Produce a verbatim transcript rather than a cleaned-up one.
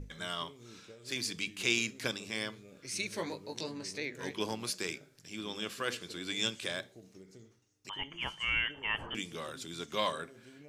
now. Seems to be Cade Cunningham. Is he from Oklahoma State, right? Oklahoma State. He was only a freshman, so he's a young cat. Shooting guard, so he's a guard.